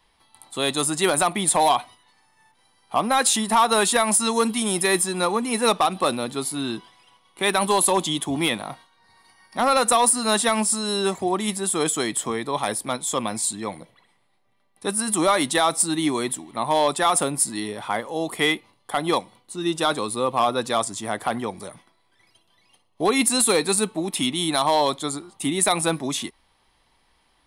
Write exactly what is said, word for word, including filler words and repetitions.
所以就是基本上必抽啊。好，那其他的像是温蒂尼这一支呢，温蒂尼这个版本呢，就是可以当做收集图面啊。那它的招式呢，像是活力之水、水锤都还是蛮算蛮实用的。这支主要以加智力为主，然后加成值也还 OK， 堪用。智力加 百分之九十二， 再加十七还堪用这样。活力之水就是补体力，然后就是体力上升补血。